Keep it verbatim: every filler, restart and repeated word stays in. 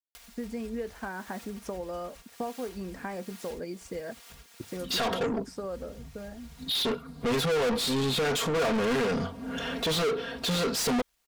最近乐坛还是走了，包括影坛也是走了一些这个下坡路色的，对，是没错，其实现在出不了门人了，就是就是什么